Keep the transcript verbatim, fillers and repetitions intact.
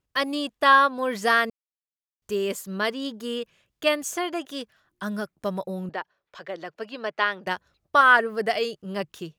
Anita ꯃꯨꯔꯖꯥꯅꯤ test ꯃꯔꯤꯒꯤ ꯀꯦꯟꯁꯔꯗꯒꯤ ꯑꯉꯛꯄ ꯃꯑꯣꯡꯗ ꯐꯒꯠꯂꯛꯄꯒꯤ ꯃꯇꯥꯡꯗ ꯄꯥꯔꯨꯕꯗ ꯑꯩ ꯉꯛꯈꯤ꯫